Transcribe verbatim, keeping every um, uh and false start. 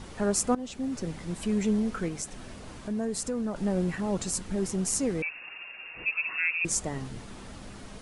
Her astonishment and confusion increased, and though still not knowing how to suppose him serious, he stand.